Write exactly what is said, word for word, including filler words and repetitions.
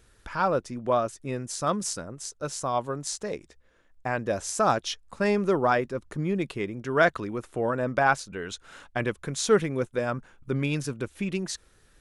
municipality was, in some sense, a sovereign state, and as such claimed the right of communicating directly with foreign ambassadors and of concerting with them the means of defeating